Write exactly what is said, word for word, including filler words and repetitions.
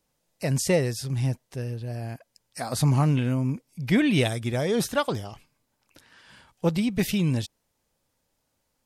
en serie som heter, ja, som handler om gulljägare i Australia. Og de befinner